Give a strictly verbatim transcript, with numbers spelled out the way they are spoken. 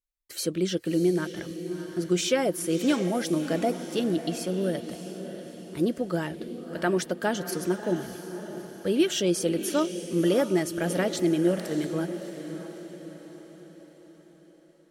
все ближе к иллюминаторам. Сгущается, и в нем можно угадать тени и силуэты. Они пугают, потому что кажутся знакомыми. Появившееся лицо, бледное, с прозрачными мертвыми глазами.